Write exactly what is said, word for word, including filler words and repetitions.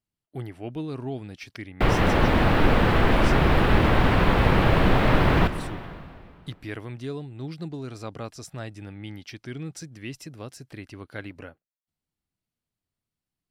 У него было ровно четыре месяца. И первым делом нужно было разобраться с найденным мини четырнадцать двести двадцать третьего калибра.